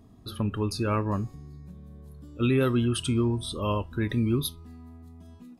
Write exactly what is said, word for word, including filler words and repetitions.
From Tulsi R one. Earlier we used to use uh, creating views.